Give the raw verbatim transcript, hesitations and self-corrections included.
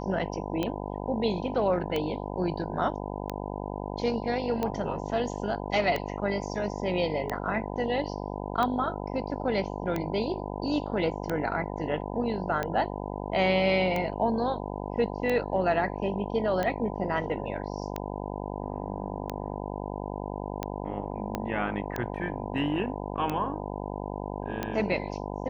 Şunu açıklayayım. Bu bilgi doğru değil, uydurma. Çünkü yumurtanın sarısı evet kolesterol seviyelerini arttırır ama kötü kolesterolü değil, iyi kolesterolü arttırır. Bu yüzden de ee, onu kötü olarak, tehlikeli olarak nitelendirmiyoruz. Yani kötü değil ama e... tabii.